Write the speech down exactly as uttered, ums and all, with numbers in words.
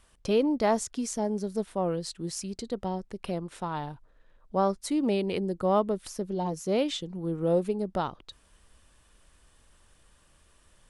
Ten dusky sons of the forest were seated about the campfire, while two men in the garb of civilization were roving about.